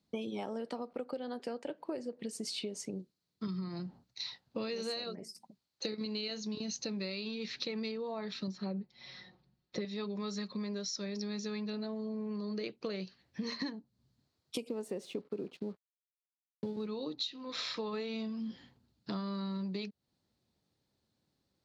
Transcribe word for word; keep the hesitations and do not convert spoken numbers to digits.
Tem ela, eu tava procurando até outra coisa pra assistir, assim. Uhum. Pois é, eu terminei as minhas também e fiquei meio órfã, sabe? Teve algumas recomendações, mas eu ainda não, não dei play. O que, que você assistiu por último? Por último foi uh, Big